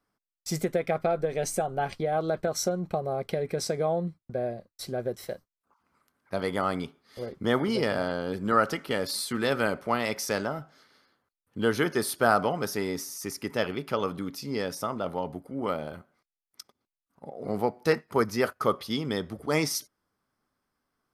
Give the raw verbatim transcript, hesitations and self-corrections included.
Si tu étais capable de rester en arrière de la personne pendant quelques secondes, ben, tu l'avais fait. Tu avais gagné. Oui. Mais oui, euh, Neurotic soulève un point excellent. Le jeu était super bon, mais c'est ce qui est arrivé. Call of Duty euh, semble avoir beaucoup, euh, on va peut-être pas dire copier, mais beaucoup inspiré